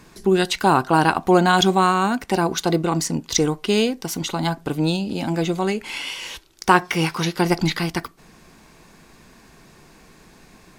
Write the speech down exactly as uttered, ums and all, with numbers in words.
Spolužačka Klára Apolenářová, která už tady byla, myslím, tři roky, ta jsem šla nějak první, ji angažovali, tak jako říkali, tak mi říkali, tak